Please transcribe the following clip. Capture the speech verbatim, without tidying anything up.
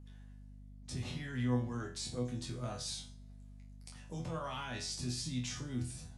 to hear your word spoken to us. Open our eyes to see truth